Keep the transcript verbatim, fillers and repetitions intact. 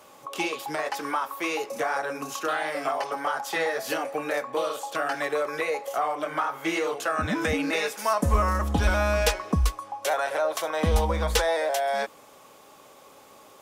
Kicks matching my fit, got a new strain all in my chest. Jump on that bus, turn it up next. All in my Ville, turning they next. It's my birthday. Got a house on the hill, we gon' stay at.